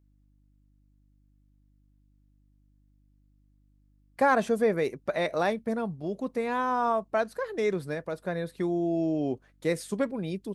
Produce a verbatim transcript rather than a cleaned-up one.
Cara, deixa eu ver, velho. É, lá em Pernambuco tem a Praia dos Carneiros, né? Praia dos Carneiros que o que é super bonito,